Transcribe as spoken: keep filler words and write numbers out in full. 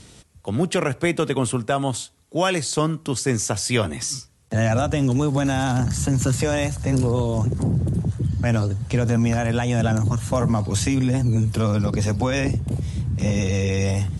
Con mucho respeto te consultamos cuáles son tus sensaciones. La verdad tengo muy buenas sensaciones, tengo, bueno, quiero terminar el año de la mejor forma posible, dentro de lo que se puede. Eh,